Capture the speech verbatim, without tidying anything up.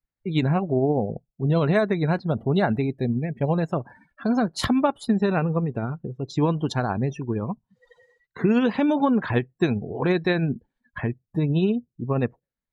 이긴 하고 운영을 해야 되긴 하지만 돈이 안 되기 때문에 병원에서 항상 찬밥 신세를 하는 겁니다. 그래서 지원도 잘 안 해주고요. 그 해묵은 갈등, 오래된 갈등이 이번에